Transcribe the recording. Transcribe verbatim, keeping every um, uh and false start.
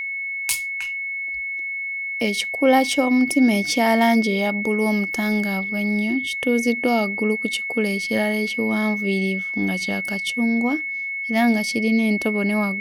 Ekikula ky'omutima ekya langi eya bbulu omutangaavu ennyo kituuziddwa waggulu ku kikula ekirala ekiwanvuyirivu nga kya kacungwa era nga kirina entobo ne waggulu.